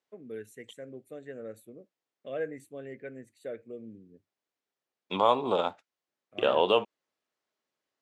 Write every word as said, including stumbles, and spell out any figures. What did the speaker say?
Böyle seksen doksan jenerasyonu hâlen İsmail Yayıkan'ın eski şarkılarını dinliyor. Valla. Ya Aynen. o da